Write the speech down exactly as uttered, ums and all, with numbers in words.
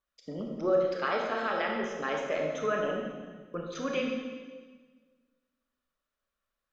wurde dreifacher Landesmeister im Turnen und zudem